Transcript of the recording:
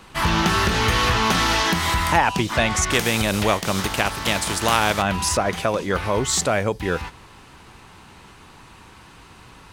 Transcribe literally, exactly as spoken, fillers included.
Happy Thanksgiving and welcome to Catholic Answers Live. I'm Cy Kellett, your host. I hope you're